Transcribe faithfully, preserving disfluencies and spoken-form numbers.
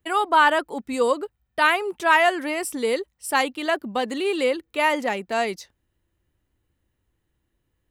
Aero बारक उपयोग time trial race लेल साइकिलक बदली लेल कयल जाइत अछि।